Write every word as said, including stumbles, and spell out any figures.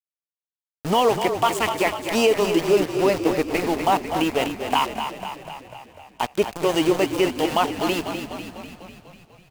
No, lo que pasa es que aquí es donde yo encuentro que tengo más libertad. Aquí es donde yo me siento más libre.